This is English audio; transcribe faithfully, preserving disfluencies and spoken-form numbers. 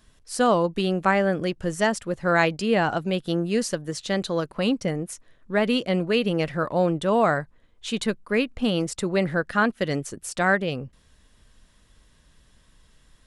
So, being violently possessed with her idea of making use of this gentle acquaintance, ready and waiting at her own door, she took great pains to win her confidence at starting.